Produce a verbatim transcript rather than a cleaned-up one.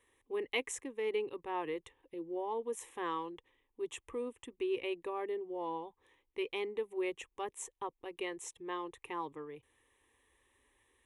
When excavating about it, a wall was found which proved to be a garden wall, the end of which butts up against Mount Calvary.